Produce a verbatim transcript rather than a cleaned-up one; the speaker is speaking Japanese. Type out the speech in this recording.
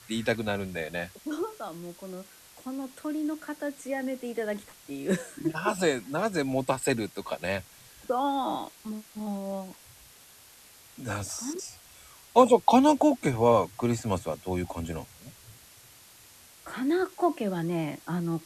言いたくなるんだよね。お父さんもこのこの鳥の形やめていただきたいっていう。なぜなぜ持たせるとかね。そうもう。だす。あ、じゃあかなこ家はクリスマスはどういう感じなの？かなこ家はね、あの